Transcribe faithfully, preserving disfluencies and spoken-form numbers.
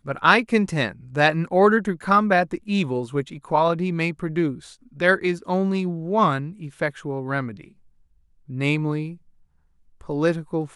But I contend that in order to combat the evils which equality may produce, there is only one effectual remedy, namely, political